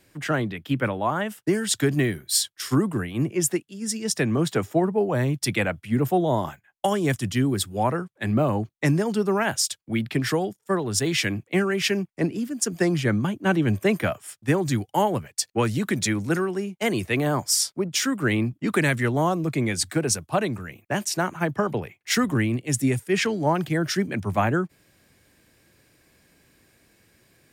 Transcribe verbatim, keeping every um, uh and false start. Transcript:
Trying to keep it alive? There's good news. TruGreen is the easiest and most affordable way to get a beautiful lawn. All you have to do is water and mow, and they'll do the rest. Weed control, fertilization, aeration, and even some things you might not even think of. They'll do all of it, while you can do literally anything else. With TruGreen, you can have your lawn looking as good as a putting green. That's not hyperbole. TruGreen is the official lawn care treatment provider